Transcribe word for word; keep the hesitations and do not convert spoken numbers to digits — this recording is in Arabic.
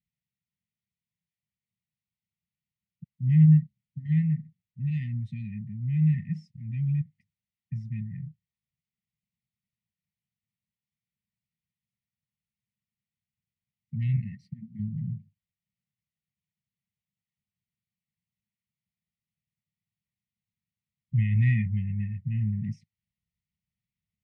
معنى معنى معنى المساعدة بمعنى اسم دولة اسبانيا. معنى اسم الدولة. معناه معناه معنى الاسم.